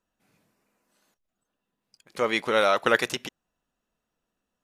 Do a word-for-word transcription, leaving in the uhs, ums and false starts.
Trovi quella, quella che ti piace.